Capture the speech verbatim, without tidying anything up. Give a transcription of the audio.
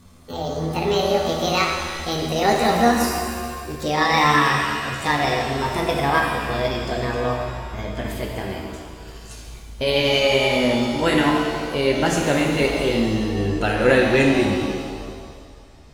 el intermedio que queda entre otros dos y que va a estar con bastante trabajo poder entonarlo eh, perfectamente. Eh, bueno, eh, básicamente el, para lograr el blending